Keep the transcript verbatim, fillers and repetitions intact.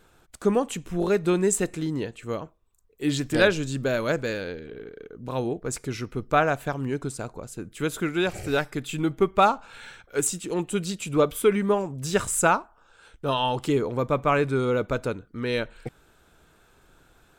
comment tu pourrais donner cette ligne, tu vois ? Et j'étais ouais. là, je dis, bah ouais, bah, euh, bravo, parce que je peux pas la faire mieux que ça, quoi. C'est, tu vois ce que je veux dire ? C'est-à-dire que tu ne peux pas, euh, si tu, on te dit, tu dois absolument dire ça, non, ok, on va pas parler de la Patton, mais...